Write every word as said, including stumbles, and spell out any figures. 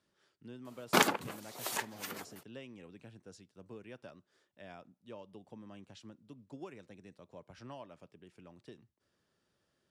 Nu när man börjar säga att men det kanske kommer att hålla sig lite längre och det kanske inte ens riktigt har börjat än. Eh, ja, då kommer man kanske, då går det helt enkelt inte att ha kvar personalen för att det blir för lång tid.